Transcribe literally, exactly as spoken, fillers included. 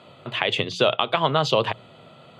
跆拳社，然后刚好那时候跆